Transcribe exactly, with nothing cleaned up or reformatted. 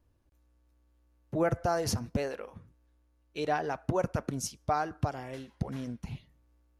Puerta de San Pedro: era la puerta principal para el poniente.